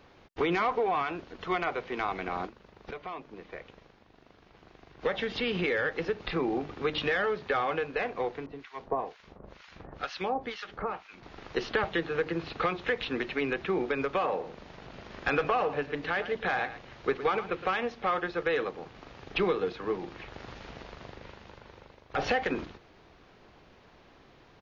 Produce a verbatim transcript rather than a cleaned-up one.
We now go on to another phenomenon, the fountain effect. What you see here is a tube which narrows down and then opens into a bulb. A small piece of cotton is stuffed into the con- constriction between the tube and the bulb, and the bulb has been tightly packed with one of the finest powders available, jeweler's rouge. A second